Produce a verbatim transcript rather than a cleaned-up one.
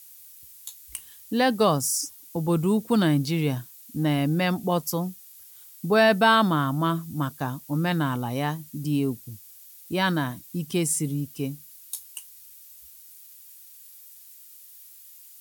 Lagos, obodo ukwu Naịjirịa, na-eme mkpọtụ, bụ ebe a ma ama maka omenala ya dị egwu yana ike siri ike.